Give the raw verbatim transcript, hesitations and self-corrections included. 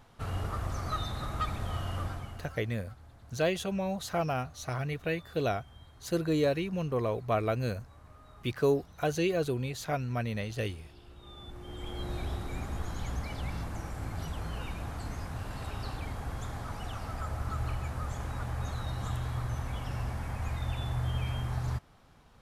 थाखायनो जाय समाव साना साहानिफ्राय खोला सोरगोयारि मण्डलाव बारलाङो बिखौ आजै-आजौनि सान मानिनाय जायो।